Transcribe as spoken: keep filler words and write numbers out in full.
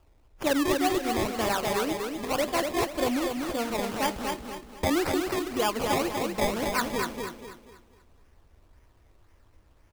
चंदगड विमानतळावरील भारताच्या प्रमुख शहरांसाठी अनुसूचित व्यावसायिक उड्डाणे आहेत.